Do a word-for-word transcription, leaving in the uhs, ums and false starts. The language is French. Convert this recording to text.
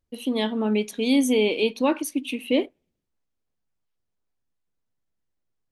de finir ma maîtrise. Et, et toi, qu'est-ce que tu fais?